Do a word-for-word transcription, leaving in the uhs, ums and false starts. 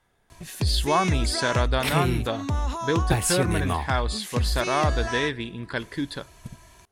Swami Saradananda built a permanent house for Sarada Devi in Calcutta.